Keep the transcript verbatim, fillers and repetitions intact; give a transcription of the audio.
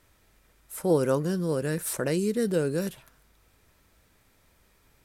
Fårangen var her fleire dagar.